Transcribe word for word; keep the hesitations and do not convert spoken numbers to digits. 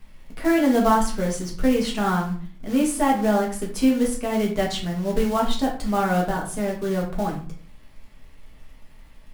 The current in the Bosphorus is pretty strong, and these sad relics of two misguided Dutchmen will be washed up tomorrow about Seraglio Point.